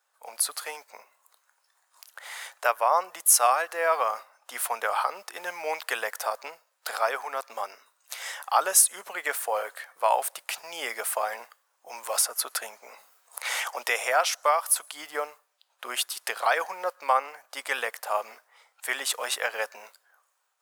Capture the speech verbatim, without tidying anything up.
um zu trinken. Da waren die Zahl derer, die von der Hand in den Mund geleckt hatten, dreihundert Mann. Alles übrige Volk war auf die Knie gefallen, um Wasser zu trinken. Und der Herr sprach zu Gideon: Durch die dreihundert Mann, die geleckt haben, will ich euch erretten,